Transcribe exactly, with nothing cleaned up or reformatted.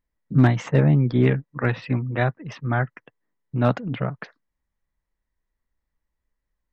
My seven-year resume gap is marked "Not drugs".